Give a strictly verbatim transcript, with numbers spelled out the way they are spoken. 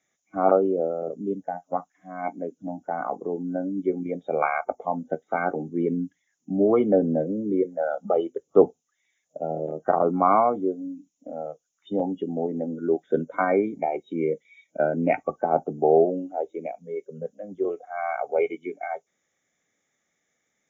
ហើយមានការខ្វះខាតនៅក្នុងការអប់រំនឹងយើងមានសាលាបឋមសិក្សារង្វៀនមួយនៅនឹងមានបីបន្ទប់ក្រោយមកយើងខ្ញុំជាមួយនឹងលោកសិនថៃដែលជាអ្នកបង្កើតដំបូងហើយជាអ្នកមេកំណត់នឹងយល់ថាអ្វីដែលយើងអាច